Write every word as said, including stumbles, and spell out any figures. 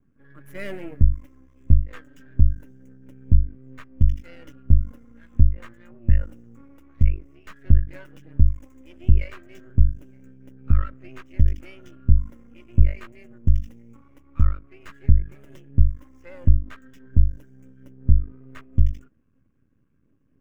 Failing.